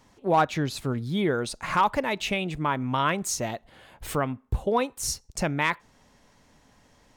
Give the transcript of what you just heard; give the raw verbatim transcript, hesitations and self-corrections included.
watchers for years. How can I change my mindset from points to max?